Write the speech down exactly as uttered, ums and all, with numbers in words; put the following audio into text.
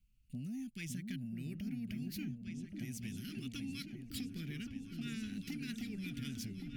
नयाँ पैसाका नोटहरू उठाउँछु, त्यसबेला म त मक्ख परेर माथि माथि उड्न थाल्छु।